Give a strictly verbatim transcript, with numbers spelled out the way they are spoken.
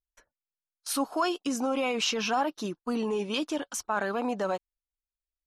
Сухой, изнуряющий жаркий, пыльный ветер с порывами до